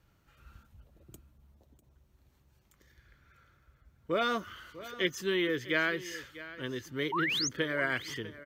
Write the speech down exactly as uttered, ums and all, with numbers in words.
Well, it's New Year's, guys, and it's maintenance repair action.